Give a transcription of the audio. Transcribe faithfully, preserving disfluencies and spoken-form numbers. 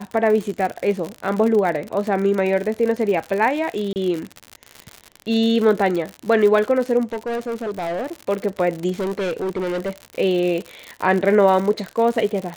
para visitar eso, ambos lugares. O sea, mi mayor destino sería playa y, y montaña. Bueno, igual conocer un poco de San Salvador, porque pues dicen que últimamente eh, han renovado muchas cosas y que está